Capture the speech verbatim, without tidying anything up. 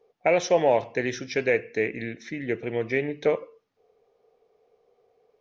Alla sua morte gli succedette il figlio primogenito